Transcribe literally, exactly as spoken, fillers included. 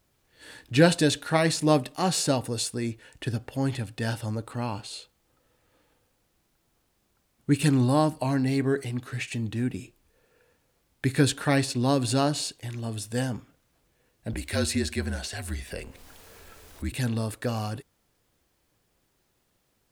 just as Christ loved us selflessly to the point of death on the cross. We can love our neighbor in Christian duty because Christ loves us and loves them. And because he has given us everything, we can love God